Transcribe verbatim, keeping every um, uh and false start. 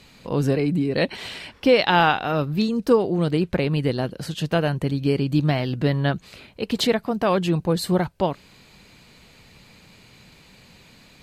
oserei dire, che ha vinto uno dei premi della Società Dante Alighieri di Melbourne e che ci racconta oggi un po' il suo rapporto